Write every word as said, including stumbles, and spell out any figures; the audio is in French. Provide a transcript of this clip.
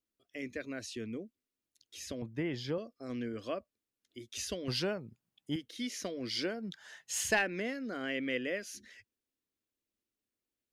internationaux qui sont déjà en Europe et qui sont jeunes. Et qui sont jeunes s'amènent en M L S